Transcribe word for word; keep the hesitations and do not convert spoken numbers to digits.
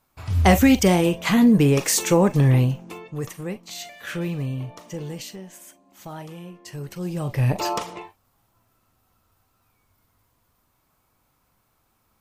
Every day can be extraordinary with rich, creamy, delicious Fage Total Yogurt.